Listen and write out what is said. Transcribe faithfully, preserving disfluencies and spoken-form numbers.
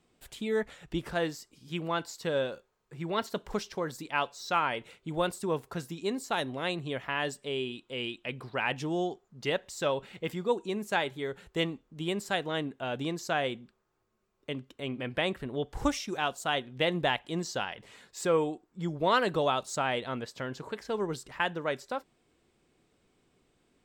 here because he wants to he wants to push towards the outside. He wants to have, because the inside line here has a, a a gradual dip. So if you go inside here, then the inside line, uh, the inside and, and embankment will push you outside, then back inside. So you want to go outside on this turn. So Quicksilver was had the right stuff.